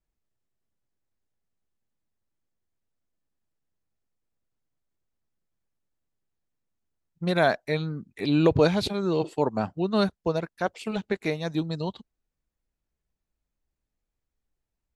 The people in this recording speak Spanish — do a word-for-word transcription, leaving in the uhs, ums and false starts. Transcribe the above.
Mira, en- lo puedes hacer de dos formas. Uno es poner cápsulas pequeñas de un minuto